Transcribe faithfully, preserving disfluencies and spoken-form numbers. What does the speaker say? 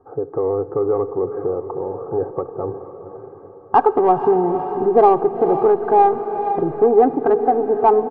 Je to, je to ďaleko lepšie ako nespať tam. Ako to vlastne vyzeralo, keď ste do Turecka prišli? Viem si predstaviť, že tam